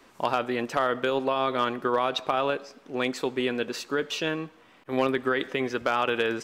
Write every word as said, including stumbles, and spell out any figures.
I'll have the entire build log on GaragePilot. Links will be in the description. And one of the great things about it is